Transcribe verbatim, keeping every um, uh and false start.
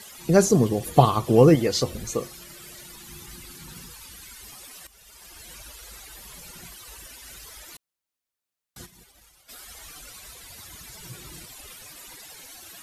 应该是这么说，法国的也是红色。